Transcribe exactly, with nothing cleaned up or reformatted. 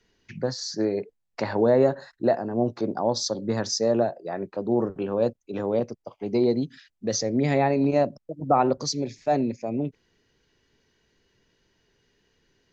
بس كهوايه، لا انا ممكن اوصل بيها رساله. يعني كدور الهوايات الهوايات التقليديه دي بسميها يعني ان هي بتخضع لقسم الفن، فممكن